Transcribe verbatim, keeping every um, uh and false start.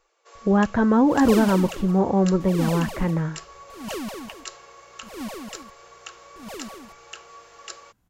Wakamau arugaga mukimo o muthenya wa kana.